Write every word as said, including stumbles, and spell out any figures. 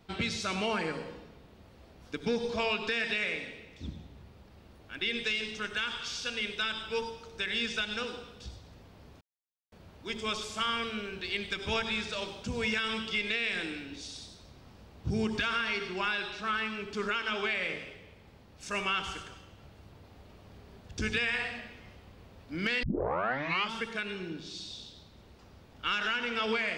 Samoyo, the book called Dead End. And in the introduction in that book, there is a note which was found in the bodies of two young Guineans who died while trying to run away from Africa. Today, many Africans are running away